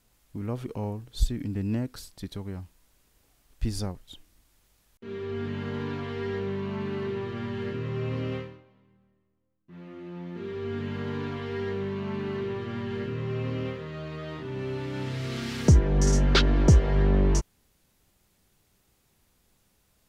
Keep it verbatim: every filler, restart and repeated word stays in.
We love you all. See you in the next tutorial. Peace out.